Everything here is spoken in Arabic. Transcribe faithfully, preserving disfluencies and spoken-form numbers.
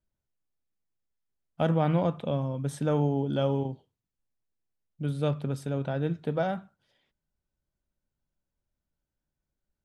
اربع نقط اه، بس لو لو بالظبط، بس لو تعادلت بقى.